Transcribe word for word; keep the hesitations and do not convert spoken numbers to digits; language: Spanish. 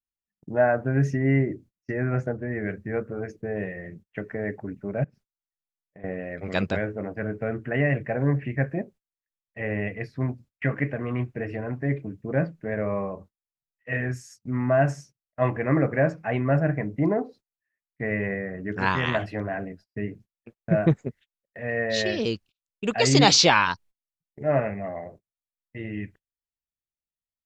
Nada, entonces sí, sí es bastante divertido todo este choque de culturas, eh, Me porque encanta. puedes conocer de todo. En Playa del Carmen, fíjate, eh, es un choque también impresionante de culturas, pero es más, aunque no me lo creas, hay más argentinos que yo creo que Ah, nacionales, sí. O sea, eh, che, ¿pero qué hacen ahí, allá? no, no, no. Y